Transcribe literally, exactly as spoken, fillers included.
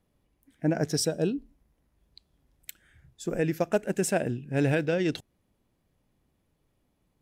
أنا أتساءل سؤالي فقط، أتساءل هل هذا يدخل